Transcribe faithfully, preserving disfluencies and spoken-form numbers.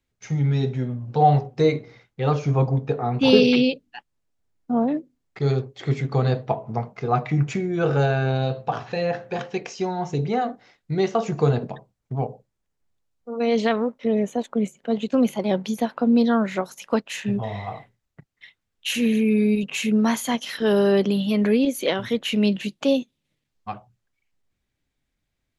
tu mets du bon thé et là, tu vas goûter un truc Et ouais. que, que tu connais pas. Donc, la culture, euh, parfaire, perfection, c'est bien, mais ça, tu connais pas. Bon, Ouais, j'avoue que ça, je connaissais pas du tout, mais ça a l'air bizarre comme mélange. Genre, c'est quoi, tu, voilà. tu, tu massacres euh, les Henrys et après tu mets du thé. Voilà.